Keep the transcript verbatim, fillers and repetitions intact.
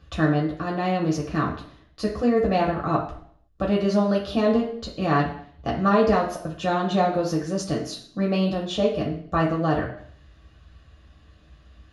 determined on Naomi's account to clear the matter up, but it is only candid to add that my doubts of John Jago's existence remained unshaken by the letter.